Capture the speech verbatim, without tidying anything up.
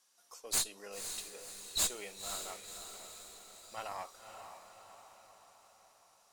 closely related to the Sui and Manahawk.